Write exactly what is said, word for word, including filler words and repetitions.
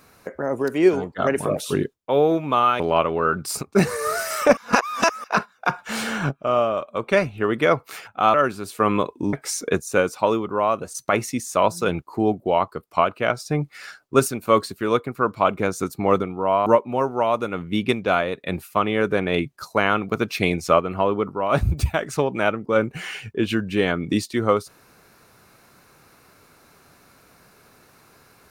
uh, review. Ready, folks? For you. Oh my! A lot of words. uh, okay, here we go. Uh, ours is from Lex. It says, Hollywood Raw, the spicy salsa and cool guac of podcasting. Listen, folks, if you're looking for a podcast that's more than raw, raw, more raw than a vegan diet and funnier than a clown with a chainsaw, then Hollywood Raw and Dax Holt and Adam Glenn is your jam. These two hosts